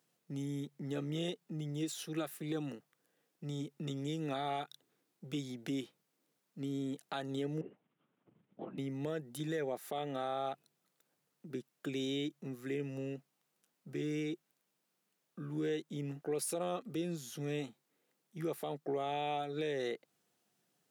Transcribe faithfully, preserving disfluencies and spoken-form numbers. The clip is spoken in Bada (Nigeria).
ni nyame ninge sulafile mu ni ninge nga beibe ni aniemu ni mandile wafanga bekle mvlemu be lue inu klosran benzuen iwafan kloa le